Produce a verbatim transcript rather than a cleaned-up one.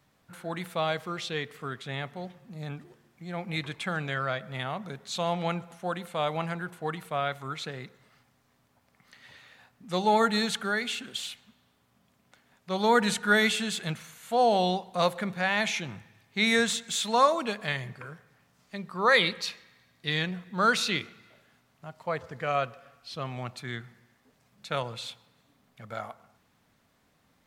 forty-five, verse eight, for example, and you don't need to turn there right now, but Psalm one forty-five, one forty-five, verse eight. The Lord is gracious. The Lord is gracious and full of compassion. He is slow to anger and great in mercy. Not quite the God some want to tell us about.